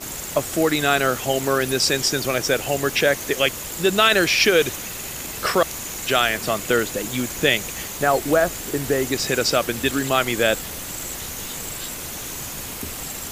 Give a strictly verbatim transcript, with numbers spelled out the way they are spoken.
a forty-niner homer in this instance when I said homer check. They, like, the Niners should crush the Giants on Thursday, you'd think. Now, Wes in Vegas hit us up and did remind me that